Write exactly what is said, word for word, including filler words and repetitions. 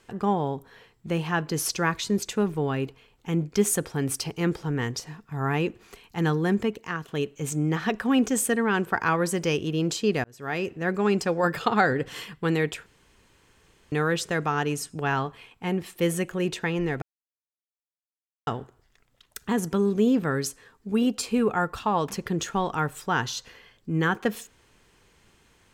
goal, they have distractions to avoid and disciplines to implement, all right? An Olympic athlete is not going to sit around for hours a day eating Cheetos, right? They're going to work hard when they're trying to nourish their bodies well and physically train their bodies. So, as believers, we too are called to control our flesh, not the